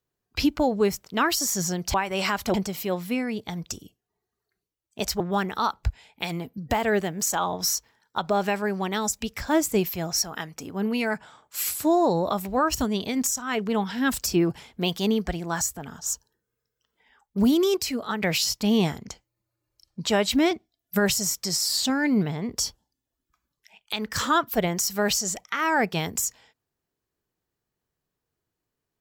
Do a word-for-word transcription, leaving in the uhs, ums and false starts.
people with narcissism, why they have to, to feel very empty. It's one up and better themselves above everyone else because they feel so empty. When we are full of worth on the inside, we don't have to make anybody less than us. We need to understand judgment versus discernment and confidence versus arrogance.